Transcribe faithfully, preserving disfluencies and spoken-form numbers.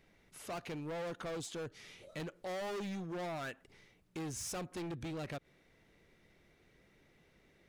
fucking roller coaster, and all you want is something to be like a